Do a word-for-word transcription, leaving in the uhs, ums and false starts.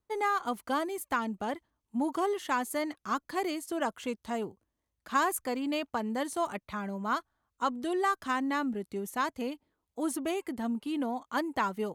ના અફઘાનિસ્તાન પર મુઘલ શાસન આખરે સુરક્ષિત થયું, ખાસ કરીને પંદરસો અઠ્ઠાણુંમાં અબ્દુલ્લા ખાનના મૃત્યુ સાથે ઉઝબેક ધમકીનો અંત આવ્યો.